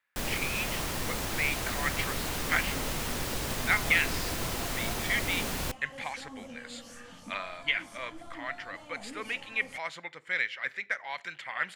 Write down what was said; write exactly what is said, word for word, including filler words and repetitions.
Change what made Contra special. Now, yes, the two D impossibleness uh, yeah. of Contra, but still making it possible to finish. I think that oftentimes